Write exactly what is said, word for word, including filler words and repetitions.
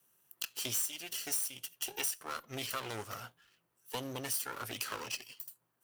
He ceded his seat to Iskra Mikhailova, then Minister of Ecology.